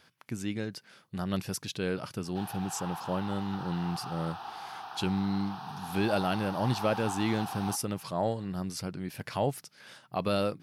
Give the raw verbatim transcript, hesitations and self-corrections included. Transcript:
gesegelt und haben dann festgestellt, ach, der Sohn vermisst seine Freundin und äh, Jim will alleine dann auch nicht weiter segeln, vermisst seine Frau und haben es halt irgendwie verkauft. Aber